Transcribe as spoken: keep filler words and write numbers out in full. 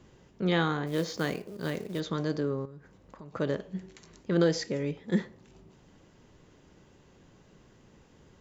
yeah just like like just wanted to conquer that even though it's scary